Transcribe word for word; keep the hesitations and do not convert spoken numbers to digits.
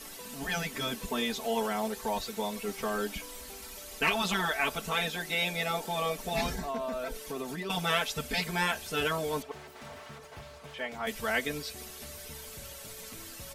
really good plays all around across the Guangzhou Charge. That was our appetizer game, you know, quote unquote, uh, for the real match, the big match that everyone's Shanghai Dragons.